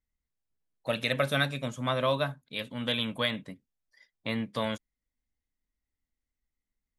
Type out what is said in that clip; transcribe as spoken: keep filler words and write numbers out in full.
Cualquier persona que consuma droga es un delincuente. Entonces,